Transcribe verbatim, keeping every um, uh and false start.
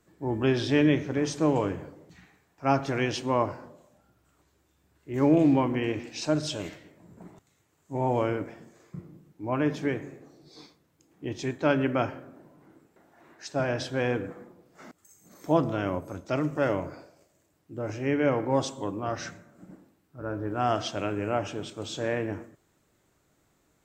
U blizini Hristovoj pratili smo i umom i srcem u ovoj molitvi i čitanjima šta je sve podneo, pretrpeo, doživeo Gospod naš radi nas, radi našeg spasenja.